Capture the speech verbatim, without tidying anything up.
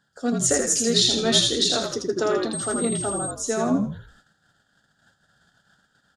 Grundsätzlich möchte ich auf die Bedeutung von Information